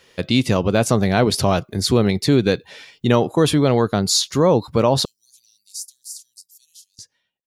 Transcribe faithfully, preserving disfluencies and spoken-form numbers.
detail, but that's something I was taught in swimming too, that, you know, of course we want to work on stroke, but also